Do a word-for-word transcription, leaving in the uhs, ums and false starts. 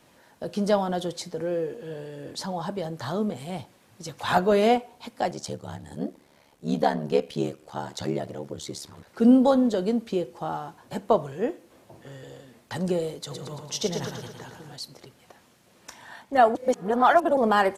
긴장 완화 조치들을 상호 합의한 다음에 이제 과거의 핵까지 제거하는 이 단계 비핵화 전략이라고 볼 수 있습니다. 근본적인 비핵화 해법을 단계적으로 추진해 나가겠다고 말씀드립니다. No, we're not diplomatic